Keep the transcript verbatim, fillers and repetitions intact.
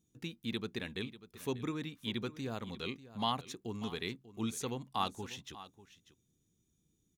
ഇരുപത്തിരണ്ടിൽ ഫെബ്രുവരി ഇരുപത്തിയാറ് മുതൽ മാർച്ച് ഒന്ന് വരെ ഉത്സവം ആഘോഷിച്ചു.